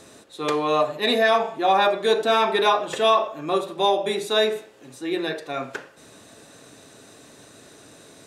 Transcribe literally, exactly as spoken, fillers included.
So uh, anyhow, y'all have a good time, get out in the shop, and most of all, be safe, and see you next time.